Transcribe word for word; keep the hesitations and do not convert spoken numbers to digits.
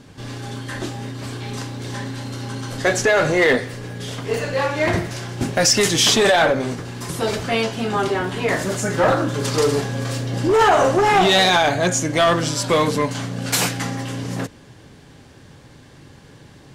That's down here. Is it down here? That scared the shit out of me. So the fan came on down here. That's the garbage disposal. No way! Yeah, that's the garbage disposal.